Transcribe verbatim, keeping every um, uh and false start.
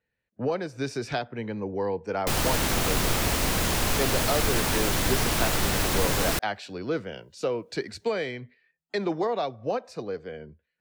One is this is happening in the world that I want to live in. And the other is this is happening in the world that I actually live in. So to explain, in the world I want to live in,